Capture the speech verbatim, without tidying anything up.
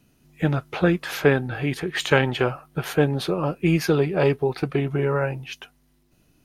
In a plate-fin heat exchanger, the fins are easily able to be rearranged.